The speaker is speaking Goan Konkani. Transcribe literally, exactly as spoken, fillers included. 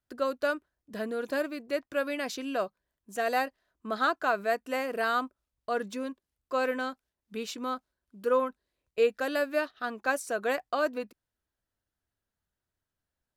गौतम धनुर्धर विद्येंत प्रवीण आशिल्लो, जाल्यार महाकाव्यांतले राम, अर्जुन, कर्ण, भीष्म, द्रोण, एकलव्य हांकां सगळे अद्वितीय